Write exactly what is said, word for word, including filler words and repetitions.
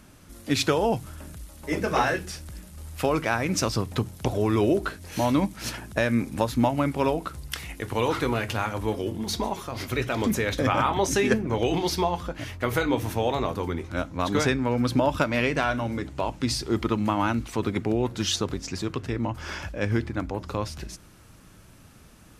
ist da. In der Welt. Folge eins, also der Prolog, Manu. Ähm, was machen wir im Prolog? Im Prolog erklären wir erklären, warum wir es machen. Also vielleicht einmal zuerst, wer wir sind, warum wir es machen. Dann fangen wir von vorne an, Dominik. Ja, wer wir sind, warum wir es machen. Wir reden auch noch mit Papis über den Moment von der Geburt. Das ist so ein bisschen das Überthema äh, heute in diesem Podcast.